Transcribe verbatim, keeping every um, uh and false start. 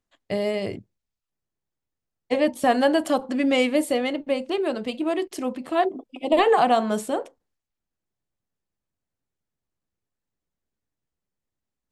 Ee, evet, senden de tatlı bir meyve sevmeni beklemiyordum. Peki böyle tropikal meyvelerle aran nasıl?